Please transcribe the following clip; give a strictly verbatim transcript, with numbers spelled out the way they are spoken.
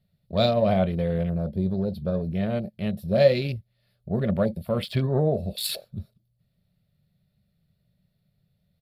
Well, howdy there, Internet people. It's Bo again, and today we're going to break the first two rules.